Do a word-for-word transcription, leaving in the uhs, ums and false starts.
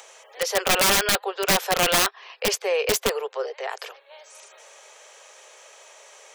desenrolaban na cultura ferrolá este, este grupo de teatro.